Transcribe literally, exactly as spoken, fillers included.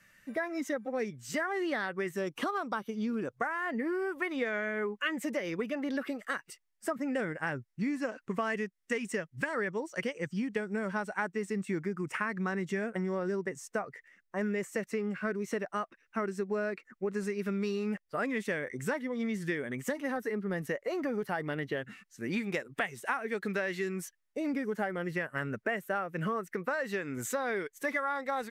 Gang, it's your boy Jerry the Ad Wizard coming back at you with a brand new video. And today we're going to be looking at something known as user-provided data variables. Okay, if you don't know how to add this into your Google Tag Manager and you're a little bit stuck in this setting, how do we set it up? How does it work? What does it even mean? So I'm going to show exactly what you need to do and exactly how to implement it in Google Tag Manager so that you can get the best out of your conversions in Google Tag Manager and the best out of enhanced conversions. So stick around, guys.